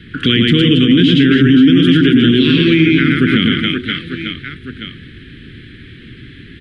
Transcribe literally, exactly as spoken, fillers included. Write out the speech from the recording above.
Clay told of a missionary who ministered in Malawi, Africa.